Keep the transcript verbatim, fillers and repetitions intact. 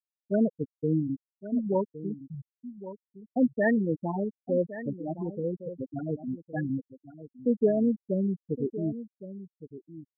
when it was green, when it was green, and turning his eyes towards the lovely hills of the valley and sun, he journeyed things to the east,